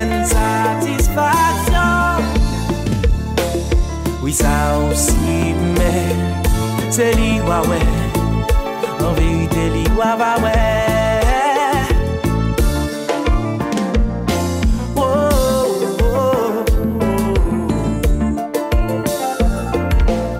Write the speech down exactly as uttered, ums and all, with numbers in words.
satisfaction. Oui, ça aussi, mais c'est lui, ouais. En vérité, lui, ouais.